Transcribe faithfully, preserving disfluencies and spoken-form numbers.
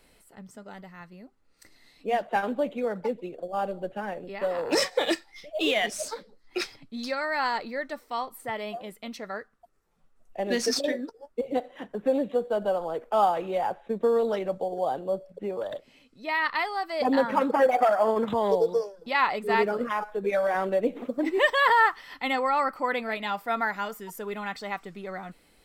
I'm so glad to have you. Yeah, it sounds like you are busy a lot of the time. Yeah. So. Yes. Your uh, your default setting is introvert. And this is true. As, as soon as you said that, I'm like, oh yeah, super relatable one. Let's do it. Yeah, I love it. And the um, comfort of our own home. Yeah, exactly. We don't have to be around anybody. I know, we're all recording right now from our houses, so we don't actually have to be around